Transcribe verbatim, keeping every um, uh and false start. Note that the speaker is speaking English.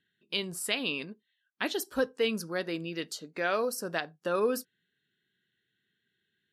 insane. I just put things where they needed to go so that those